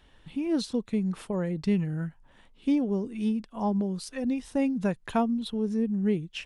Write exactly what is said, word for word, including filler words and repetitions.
He is looking for a dinner. He will eat almost anything that comes within reach.